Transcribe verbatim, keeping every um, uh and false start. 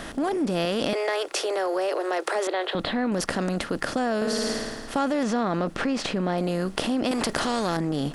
One day, in nineteen oh eight, when my presidential term was coming to a close, Father Zom, a priest whom I knew, came in to call on me.